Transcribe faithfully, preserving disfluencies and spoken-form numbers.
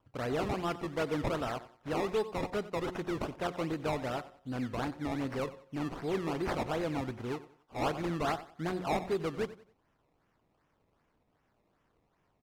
ಪ್ರಯಾಣ ಮಾಡ್ತಿದ್ದಾಗ ಒಂದ್ಸಲ ಯಾವುದೋ ಕಷ್ಟದ ಪರಿಸ್ಥಿತಿ ಸಿಕ್ಕಾಕೊಂಡಿದ್ದಾಗ ನನ್ನ ಬ್ಯಾಂಕ್ ಮ್ಯಾನೇಜರ್ ನಂಗೆ ಫೋನ್ ಮಾಡಿ ಸಹಾಯ ಮಾಡಿದ್ರು. ಆಗ್ಲಿಂದ ನಂಗೆ ಆಫ್ ದ